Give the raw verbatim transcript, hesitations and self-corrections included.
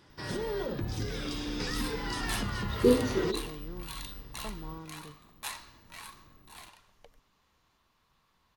Союз команди.